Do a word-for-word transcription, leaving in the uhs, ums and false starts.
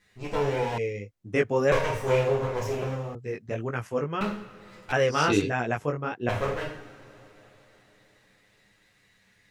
Un poquito de, de poder de fuego, por decirlo de, de alguna forma. Además, Sí, la, la forma, la forma